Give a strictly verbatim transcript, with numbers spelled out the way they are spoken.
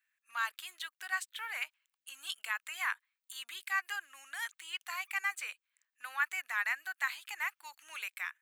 ᱢᱟᱨᱠᱤᱱ ᱡᱩᱠᱛᱚᱨᱟᱥᱴᱨᱚ ᱨᱮ ᱤᱧᱤᱡ ᱜᱟᱛᱮᱭᱟᱜ ᱤᱵᱷᱤ ᱠᱟᱨ ᱫᱚ ᱱᱩᱱᱟᱹᱜ ᱛᱷᱤᱨ ᱛᱟᱦᱮᱸ ᱠᱟᱱᱟ ᱡᱮ ᱱᱚᱣᱟᱛᱮ ᱫᱟᱬᱟᱱ ᱫᱚ ᱛᱟᱦᱮᱸ ᱠᱟᱱᱟ ᱠᱩᱠᱢᱩ ᱞᱮᱠᱟ ᱾